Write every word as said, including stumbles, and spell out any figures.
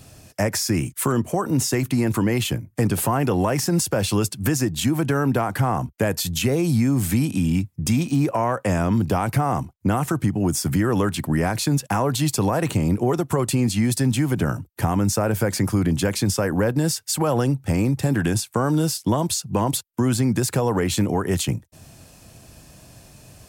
X C. For important safety information and to find a licensed specialist, visit Juvederm dot com. That's J U V E D E R M dot com. Not for people with severe allergic reactions, allergies to lidocaine, or the proteins used in Juvederm. Common side effects include injection site redness, swelling, pain, tenderness, firmness, lumps, bumps, bruising, discoloration, or itching.